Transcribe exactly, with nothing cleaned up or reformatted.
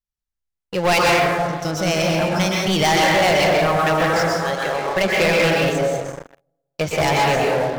Y bueno, entonces una entidad de bebé, una persona, yo prefiero mil veces que sea ciego.